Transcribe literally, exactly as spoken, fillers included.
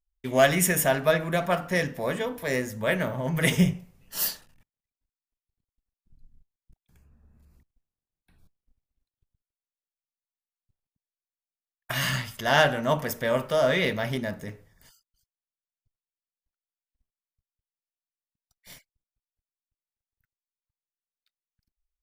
Igual y se salva alguna parte del pollo, pues bueno, hombre. Ay, claro, no, pues peor todavía, imagínate.